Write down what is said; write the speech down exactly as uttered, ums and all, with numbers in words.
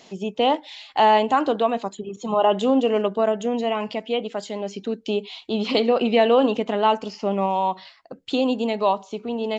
visite. Eh, intanto il Duomo è facilissimo raggiungerlo, lo può raggiungere anche a piedi facendosi tutti i, vialo- i vialoni che tra l'altro sono pieni di negozi, quindi ne-